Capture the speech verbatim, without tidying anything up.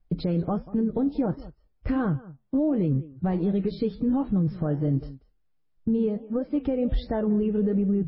Jane Austen und J K Rowling, weil ihre Geschichten hoffnungsvoll sind. Mia, você quer emprestar um livro da biblioteca?